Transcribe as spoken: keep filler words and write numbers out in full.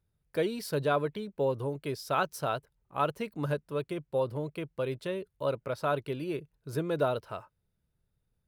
कई सजावटी पौधों के साथ साथ आर्थिक महत्व के पौधों के परिचय और प्रसार के लिए जिम्मेदार था।